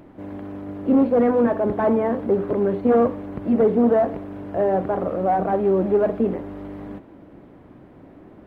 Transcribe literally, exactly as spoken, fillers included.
iniciarem una campanya d'informació i d'ajuda eh, per la ràdio llibertina.